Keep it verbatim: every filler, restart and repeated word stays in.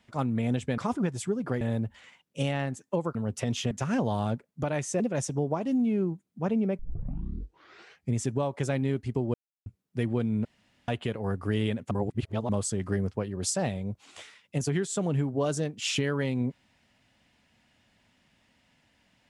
on management. Coffee, we had this really great in and over retention dialogue. But I said, but I said, well, why didn't you, why didn't you make? And he said, well, because I knew people would, they wouldn't like it or agree. And mostly agreeing with what you were saying. And so here's someone who wasn't sharing